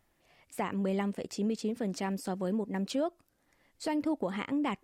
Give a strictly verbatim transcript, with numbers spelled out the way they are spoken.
giảm mười lăm phẩy chín mươi chín phần trăm so với một năm trước. Doanh thu của hãng đạt